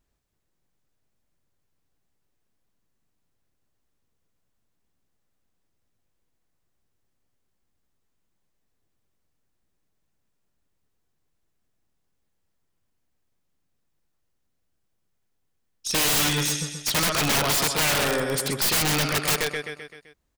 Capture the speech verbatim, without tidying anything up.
Sí, es- suena como receta de destrucción, ¿no? Creo que